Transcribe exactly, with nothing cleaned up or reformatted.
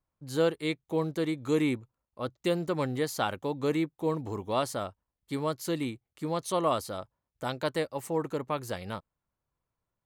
जर एक कोण तरी गरीब, अत्यंत म्हणजे सारको गरीब कोण भुरगो आसा, किंवा चली किंवा चलो आसा, तांकां तें अफोर्ड करपाक जायना.